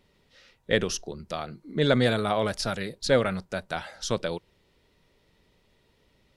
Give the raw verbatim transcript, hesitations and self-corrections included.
eduskuntaan. Millä mielellä olet, Sari, seurannut tätä sote-uudistusta?